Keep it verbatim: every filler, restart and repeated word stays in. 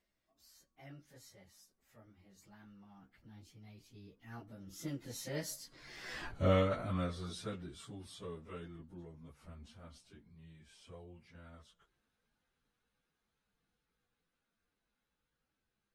emphasis from his landmark nineteen eighty album Synthesis. Uh, and as I said, it's also available on the fantastic new Soul Jazz